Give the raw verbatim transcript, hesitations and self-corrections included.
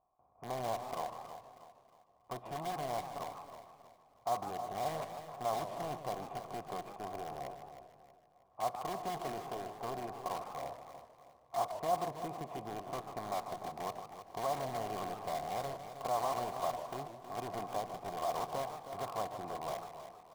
Маэстро. Почему маэстро? Объясняю с научно-исторической точки зрения. Открытым колесо истории в прошлое. Октябрь тысяча девятьсот семнадцатый год. Пламенные революционеры, кровавые творцы в результате переворота захватили власть.